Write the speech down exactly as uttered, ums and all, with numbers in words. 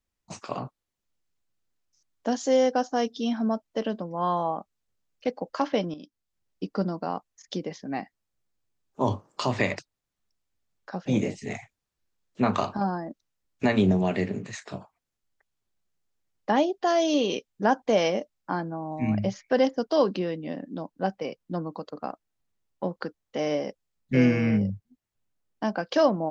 ますか？私が最近ハマってるのは、結構カフェに行くのが好きですね。あ、カフェ。カフェいいでに。すね。なんか、はい。何飲まれるんですか？大体、ラテ、あの、エうん。スプレッソと牛乳のラテ飲むことが多くって、うで、ん。なんか今日